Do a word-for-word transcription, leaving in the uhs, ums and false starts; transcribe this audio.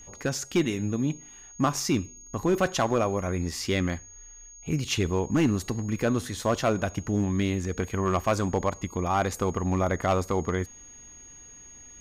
podcast chiedendomi: ma sì, ma come facciamo a lavorare insieme? E io dicevo: ma io non sto pubblicando sui social da tipo un mese, perché ero in una fase un po' particolare, stavo per mollare casa, stavo per...